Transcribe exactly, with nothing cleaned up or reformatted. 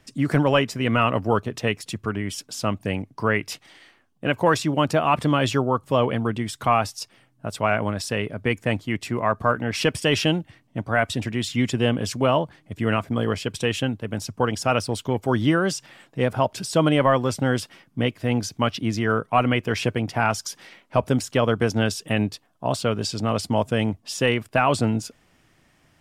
you can relate to the amount of work it takes to produce something great. And of course, you want to optimize your workflow and reduce costs. That's why I want to say a big thank you to our partner, ShipStation, and perhaps introduce you to them as well. If you are not familiar with ShipStation, they've been supporting Side Hustle School for years. They have helped so many of our listeners make things much easier, automate their shipping tasks, help them scale their business, and also, this is not a small thing, save thousands